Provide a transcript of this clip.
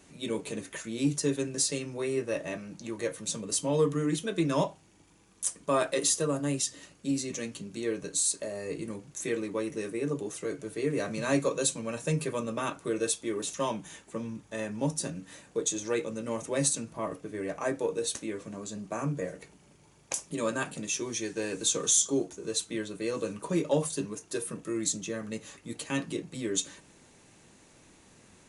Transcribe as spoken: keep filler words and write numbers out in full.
you know, kind of creative in the same way that um, you'll get from some of the smaller breweries. Maybe not, but it's still a nice, easy drinking beer that's, uh, you know, fairly widely available throughout Bavaria. I mean, I got this one, when I think of on the map where this beer was from, from uh, Motten, which is right on the northwestern part of Bavaria. I bought this beer when I was in Bamberg. You know, and that kind of shows you the, the sort of scope that this beer is available in. Quite often with different breweries in Germany, you can't get beers